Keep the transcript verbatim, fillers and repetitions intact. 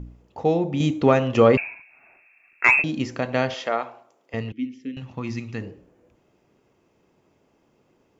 Koh Bee Tuan Joyce, Ali Iskandar Shah, and Vincent Hoisington.